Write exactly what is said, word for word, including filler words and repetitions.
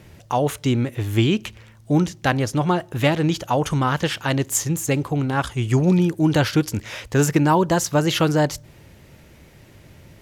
auf dem Weg. Und dann jetzt nochmal, werde nicht automatisch eine Zinssenkung nach Juni unterstützen. Das ist genau das, was ich schon seit